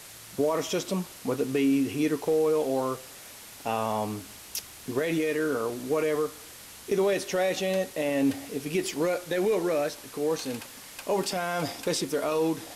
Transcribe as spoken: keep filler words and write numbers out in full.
water system, whether it be heater coil or um, radiator or whatever. Either way, it's trash in it, and if it gets rust, they will rust, of course, and over time, especially if they're old,